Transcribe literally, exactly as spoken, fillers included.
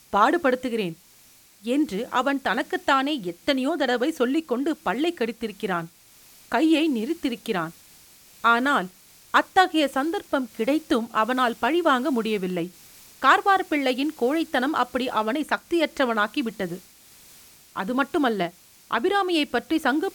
பாடுபடுத்துகிறேன் என்று அவன் தனக்குத்தானே எத்தனையோ தடவை சொல்லிக்கொண்டு பல்லை கடித்திருக்கிறான், கையை நிறுத்திருக்கிறான். ஆனால் அத்தகைய சந்தர்ப்பம் கிடைத்தும் அவனால் பழிவாங்க முடியவில்லை. கார்வார் பிள்ளையின் கோழைத்தனம் அப்படி அவனை சக்தியற்றவனாக்கி விட்டது. அது மட்டுமல்ல, அபிராமியை பற்றி சங்கு